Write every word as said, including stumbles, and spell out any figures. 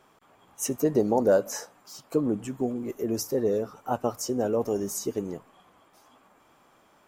C'étaient des mandates qui, comme le dugong et le stellaire, appartiennent à l'ordre des Cyréniens.